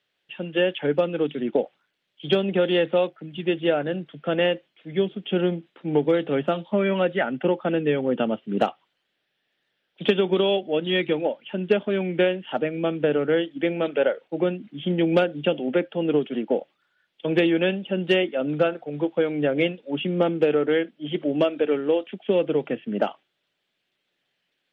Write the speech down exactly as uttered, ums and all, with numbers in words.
현재 절반으로 줄이고 기존 결의에서 금지되지 않은 북한의 주요 수출 품목을 더 이상 허용하지 않도록 하는 내용을 담았습니다. 구체적으로 원유의 경우 현재 허용된 사백만 배럴을 이백만 배럴 혹은 이십육만 이천오백 톤으로 줄이고 정제유는 현재 연간 공급 허용량인 오십만 배럴을 이십오만 배럴로 축소하도록 했습니다.